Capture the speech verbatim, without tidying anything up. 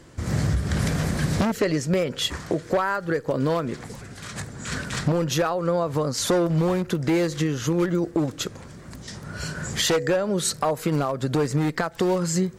Infelizmente, o quadro econômico mundial não avançou muito desde julho último. Chegamos ao final de dois mil e quatorze